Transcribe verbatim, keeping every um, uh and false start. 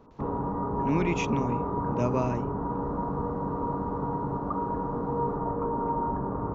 Ну, речной, давай.